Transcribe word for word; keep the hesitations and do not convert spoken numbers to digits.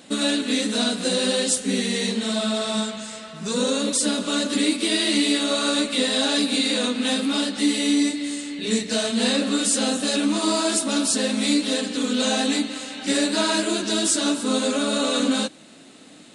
Ελπίδα Δεσποινα, δόξα Πατρί και Υιό και Αγίο Πνεύματι, λιτανεύουσα θερμός παύσε μήτερ του λάλη και γαρούτος αφορώνα.